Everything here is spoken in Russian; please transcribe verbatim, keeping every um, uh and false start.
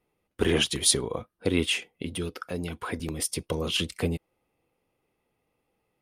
Прежде всего, речь идет о необходимости положить конец